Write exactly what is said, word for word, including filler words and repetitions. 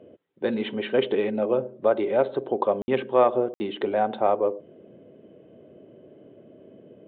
Wenn ich mich recht erinnere, war die erste Programmiersprache, die ich gelernt habe